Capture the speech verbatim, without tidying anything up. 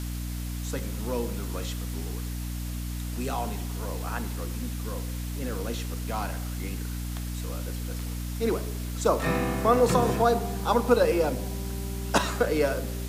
so they can grow in the relationship with the Lord. We all need to grow. I need to grow. You need to grow in a relationship with God, our Creator. So uh, that's what that's for. Anyway, so fun little song to play. I'm gonna put a um, a. Uh,